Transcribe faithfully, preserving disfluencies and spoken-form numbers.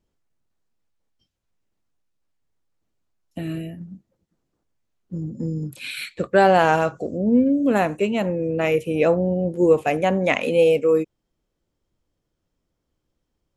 À, ừ, ừ. Thực ra là cũng làm cái ngành này thì ông vừa phải nhanh nhạy nè, rồi